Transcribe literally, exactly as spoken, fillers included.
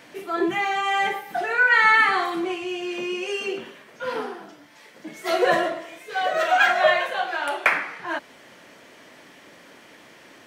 Peacefulness surround me. Slow go. Slow go. All right, slow go.